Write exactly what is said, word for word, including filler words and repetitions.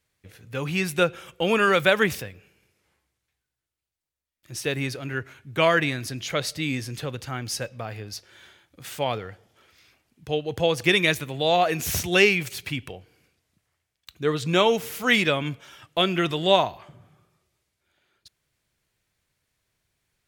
though he is the owner of everything. Instead, he is under guardians and trustees until the time set by his Father. Paul, what Paul is getting at is that the law enslaved people. There was no freedom under the law.